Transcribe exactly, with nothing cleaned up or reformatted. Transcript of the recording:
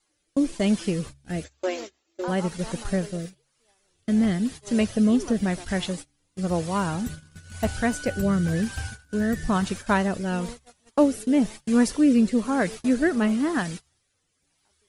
"Oh, thank you," I exclaimed, delighted with the privilege. And then, to make the most of my precious little while, I pressed it warmly, whereupon she cried out loud, "Oh, Smith, you are squeezing too hard. You hurt my hand."